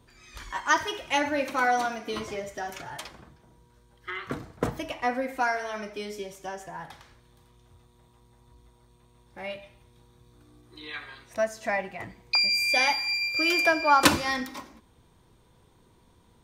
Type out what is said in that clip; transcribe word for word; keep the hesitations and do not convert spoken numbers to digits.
I think every fire alarm enthusiast does that. I think every fire alarm enthusiast does that. Right? Yeah, man. So let's try it again. We're set. Please don't go off again.